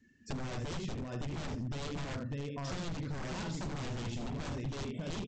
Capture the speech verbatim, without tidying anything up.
civilization. Because they are they are trying to corrupt civilization because they because